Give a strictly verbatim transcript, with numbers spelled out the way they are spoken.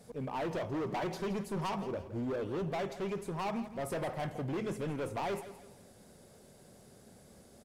im Alter hohe Beiträge zu haben oder höhere Beiträge zu haben, was ja aber kein Problem ist, wenn du das weißt.